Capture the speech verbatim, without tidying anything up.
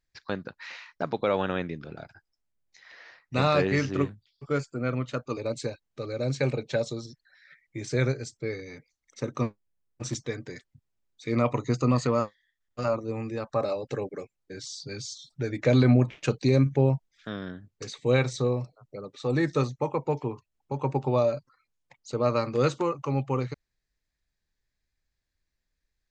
descuento. Tampoco era bueno vendiendo, la verdad. Nada, aquí Entonces, el sí. truco es tener mucha tolerancia, tolerancia al rechazo es- y ser, este, ser con- consistente. Sí, no, porque esto no se va a dar de un día para otro, bro. Es, es dedicarle mucho tiempo, mm, esfuerzo, pero pues solitos, poco a poco, poco a poco va, se va dando. Es por- como por ejemplo